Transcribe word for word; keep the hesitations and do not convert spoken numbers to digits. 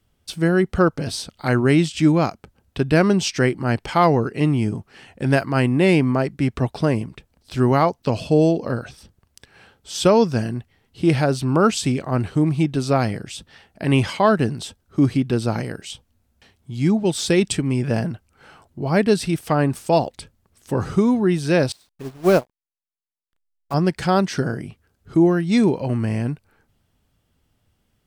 this very purpose I raised you up, to demonstrate my power in you, and that my name might be proclaimed throughout the whole earth. So then, he has mercy on whom he desires, and he hardens who he desires. You will say to me then, why does he find fault? For who resists his will? On the contrary, who are you, O man,